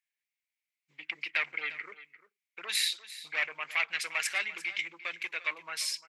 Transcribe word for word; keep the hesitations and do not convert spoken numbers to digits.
bikin kita brain rot, terus nggak ada manfaatnya sama sekali bagi kehidupan kita kalau Mas